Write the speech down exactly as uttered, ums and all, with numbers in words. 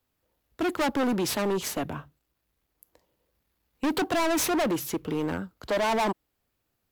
Prekvapili by samých seba. Je to práve sebadisciplína, ktorá vám